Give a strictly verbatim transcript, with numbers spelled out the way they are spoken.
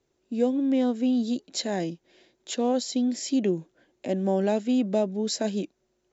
Yong Melvin Yik Chye Choor Singh Sidhu and Moulavi Babu Sahib